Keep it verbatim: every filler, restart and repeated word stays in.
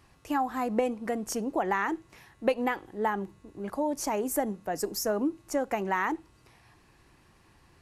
theo hai bên gân chính của lá. Bệnh nặng làm khô cháy dần và rụng sớm, trơ cành lá.